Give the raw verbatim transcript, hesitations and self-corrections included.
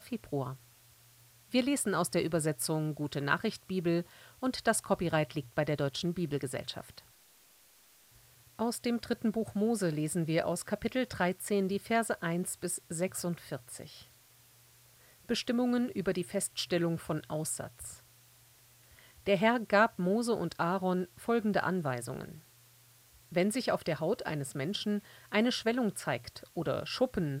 Februar. Wir lesen aus der Übersetzung Gute Nachricht Bibel und das Copyright liegt bei der Deutschen Bibelgesellschaft. Aus dem dritten Buch Mose lesen wir aus Kapitel dreizehn die Verse eins bis sechsundvierzig. Bestimmungen über die Feststellung von Aussatz. Der Herr gab Mose und Aaron folgende Anweisungen: Wenn sich auf der Haut eines Menschen eine Schwellung zeigt oder Schuppen